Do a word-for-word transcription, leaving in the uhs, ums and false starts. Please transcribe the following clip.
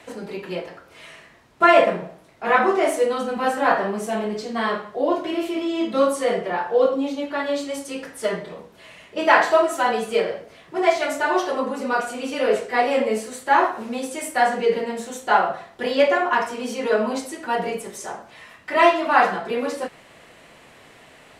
внутри клеток. Поэтому, работая с венозным возвратом, мы с вами начинаем от периферии до центра, от нижних конечностей к центру. Итак, что мы с вами сделаем? Мы начнем с того, что мы будем активизировать коленный сустав вместе с тазобедренным суставом, при этом активизируя мышцы квадрицепса. Крайне важно при мышцах